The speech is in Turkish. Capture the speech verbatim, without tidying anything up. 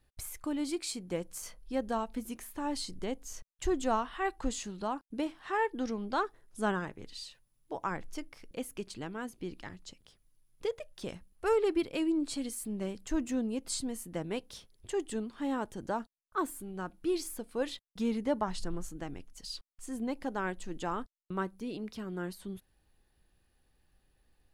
Psikolojik şiddet ya da fiziksel şiddet çocuğa her koşulda ve her durumda zarar verir. Bu artık es geçilemez bir gerçek. Dedik ki böyle bir evin içerisinde çocuğun yetişmesi demek, çocuğun hayata da aslında bir sıfır geride başlaması demektir. Siz ne kadar çocuğa maddi imkanlar sunursanız